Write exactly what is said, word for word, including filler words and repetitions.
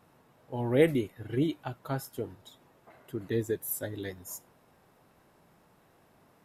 Already re-accustomed to desert silence.